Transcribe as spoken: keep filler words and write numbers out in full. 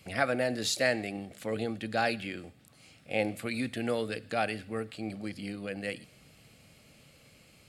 have an understanding for him to guide you and for you to know that God is working with you and that